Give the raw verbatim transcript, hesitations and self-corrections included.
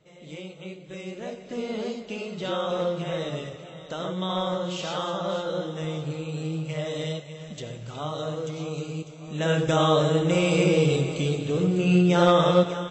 ये इबरत की जगह है, तमाशा नहीं है। जगह जी लगाने की दुनिया